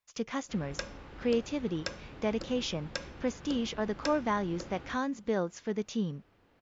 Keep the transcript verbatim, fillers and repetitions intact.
to customers. Creativity, dedication, prestige are the core values that Cannes builds for the team.